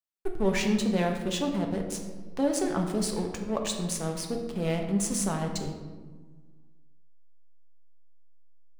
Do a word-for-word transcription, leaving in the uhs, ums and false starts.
In proportion to their official habits, those in office ought to watch themselves with care in society.